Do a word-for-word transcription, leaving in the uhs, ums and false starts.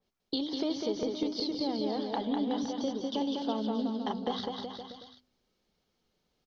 Il fait ses études supérieures à l'Université de Californie à Berkeley.